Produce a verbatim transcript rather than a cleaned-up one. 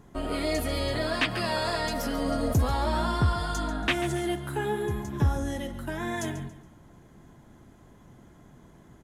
Is it a crime to fall? Is it a crime? How is it a crime?